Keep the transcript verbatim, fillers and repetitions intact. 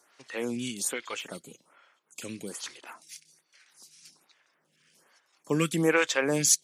대응이 있을 것이라고 경고했습니다. 볼로디미르 젤렌스키